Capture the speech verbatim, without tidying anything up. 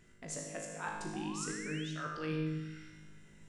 I said has got to be, said very sharply.